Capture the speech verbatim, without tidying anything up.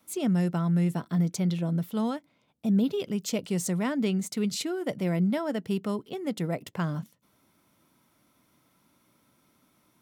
See a mobile mover unattended on the floor, immediately check your surroundings to ensure that there are no other people in the direct path.